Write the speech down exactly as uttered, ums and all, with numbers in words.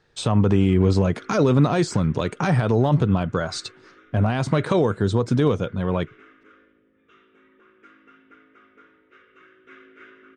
somebody was like, I live in Iceland. Like, I had a lump in my breast. And I asked my coworkers what to do with it. And they were like,